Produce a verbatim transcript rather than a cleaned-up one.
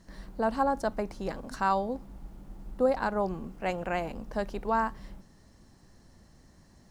แล้วถ้าเราจะไปเถียงเขาด้วยอารมณ์แรงๆเธอคิดว่า